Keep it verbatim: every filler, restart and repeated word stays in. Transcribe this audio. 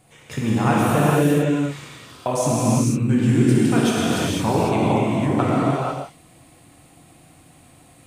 Kriminalfälle aus dem Milieu, zum Beispiel Frauen eben auch im Milieu an.